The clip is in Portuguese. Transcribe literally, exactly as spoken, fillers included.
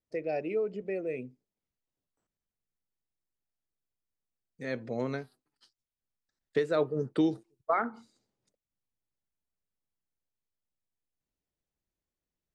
Tegari ou de Belém? É bom, né? Fez algum tour lá?